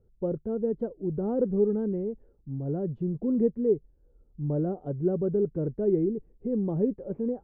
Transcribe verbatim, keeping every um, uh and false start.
परताव्याच्या उदार धोरणाने मला जिंकून घेतले. मला अदलाबदल करता येईल हे माहीत असणे